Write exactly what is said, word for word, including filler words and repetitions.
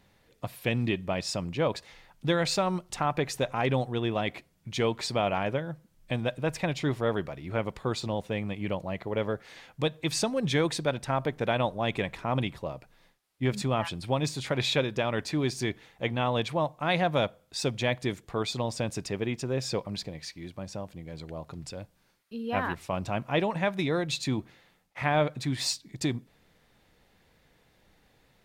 offended by some jokes. There are some topics that I don't really like jokes about either. And that, that's kind of true for everybody. You have a personal thing that you don't like or whatever. But if someone jokes about a topic that I don't like in a comedy club, you have two yeah. options. One is to try to shut it down, or two is to acknowledge, well, I have a subjective personal sensitivity to this, so I'm just going to excuse myself, and you guys are welcome to yeah. have your fun time. I don't have the urge to have to to